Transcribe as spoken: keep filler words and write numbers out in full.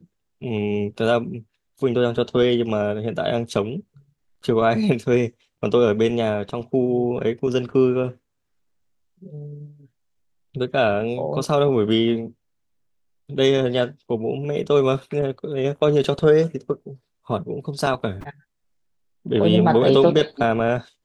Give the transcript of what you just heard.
Ừ, thật ra phụ huynh tôi đang cho thuê nhưng mà hiện tại đang trống, chưa có ai thuê. Còn tôi ở bên nhà trong khu ấy, khu dân cư cơ. Ừ, với cả có Ủa, sao đâu, bởi vì đây là nhà của bố mẹ tôi mà, nên là đấy, coi như cho thuê thì tôi cũng hỏi cũng không sao cả, bởi ủa vì nhưng mà bố mẹ ý tôi cũng tôi biết làm mà.